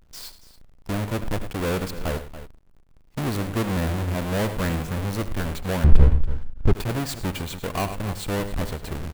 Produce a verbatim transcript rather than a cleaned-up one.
The uncle puffed away at his pipe. He was a good man and had more brains than his appearance warranted, but Teddy's speeches were often a sore puzzle to him.